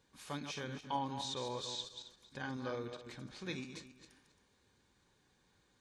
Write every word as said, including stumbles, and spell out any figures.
function on source download complete.